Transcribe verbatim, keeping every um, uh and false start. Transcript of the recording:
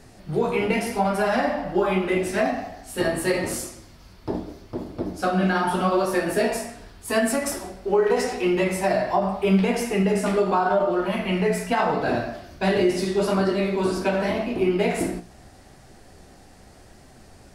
वो इंडेक्स कौन सा है? वो इंडेक्स है सेंसेक्स। सबने नाम सुना होगा सेंसेक्स। सेंसेक्स ओल्डेस्ट इंडेक्स है। अब इंडेक्स इंडेक्स हम लोग बार बार बोल रहे हैं, इंडेक्स क्या होता है? पहले इस चीज को समझने की कोशिश करते हैं कि इंडेक्स